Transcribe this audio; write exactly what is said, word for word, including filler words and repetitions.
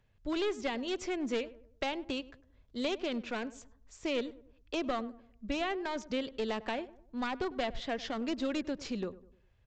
Police জানিয়েছেন যে Pantic, lake entrance, sell এবং বেয়ারনসডেল এলাকায় মাদক ব্যবসার সঙ্গে জড়িত ছিল।